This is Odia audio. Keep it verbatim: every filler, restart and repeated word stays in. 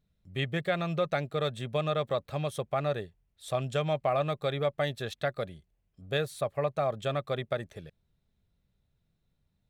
ବିବେକାନନ୍ଦ ତାଙ୍କର ଜୀବନର ପ୍ରଥମ ସୋପାନରେ ସଂଯମ ପାଳନ କରିବା ପାଇଁ ଚେଷ୍ଟା କରି ବେଶ୍ ସଫଳତା ଅର୍ଜନ କରିପାରିଥିଲେ ।